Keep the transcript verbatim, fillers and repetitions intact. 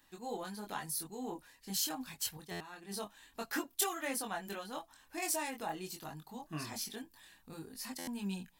그리고 원서도 안 쓰고 그냥 시험 같이 보자. 그래서 막 급조를 해서 만들어서 회사에도 알리지도 않고 음. 사실은 사장님이